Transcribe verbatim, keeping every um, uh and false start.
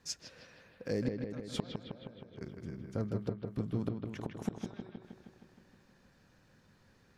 Ele